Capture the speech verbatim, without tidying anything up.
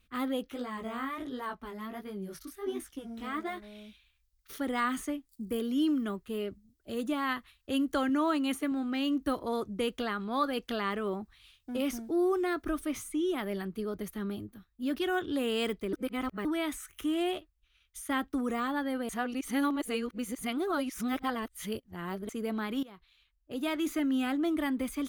a declarar la palabra de Dios. ¿Tú sabías que cada frase del himno que ella entonó en ese momento o declamó, declaró, uh-huh. es una profecía del Antiguo Testamento? Y yo quiero leerte, para que tú veas qué saturada de veces de María. Ella dice: mi alma engrandece al